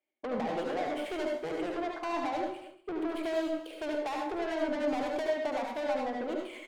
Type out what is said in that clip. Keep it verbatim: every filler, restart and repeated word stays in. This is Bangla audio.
বাইরে অবশ্যই রেস্টুরেন্টে করে খাওয়া হয়, কিন্তু সেই তার তুলনায় যদি বাড়িতে বা বাসায় রান্না করি